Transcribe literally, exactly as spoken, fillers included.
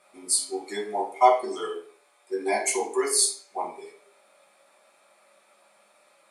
will get more popular than natural births one day.